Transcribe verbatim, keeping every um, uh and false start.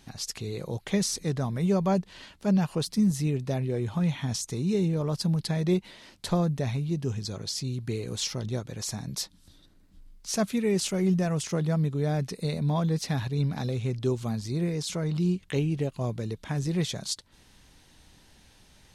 است که اوکس ادامه یابد و نخستین زیردریایی های هسته‌ای ایالات متحده تا دهه دو هزار و سی به استرالیا برسند. سفیر اسرائیل در استرالیا میگوید اعمال تحریم علیه دو وزیر اسرائیلی غیر قابل پذیرش است.